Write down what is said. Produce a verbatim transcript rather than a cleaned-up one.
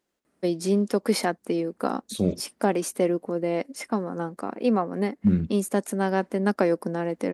ぱり人徳者っていうか、そう。しっかりしてる子で、しかもなんか今もね、うん。インスタつながって仲良くなれて